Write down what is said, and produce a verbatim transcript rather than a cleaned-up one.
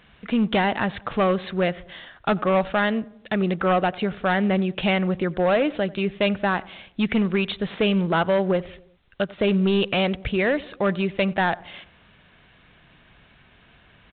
you can get as close with a girlfriend, I mean a girl that's your friend, than you can with your boys? Like, do you think that you can reach the same level with, let's say, me and Pierce, or do you think that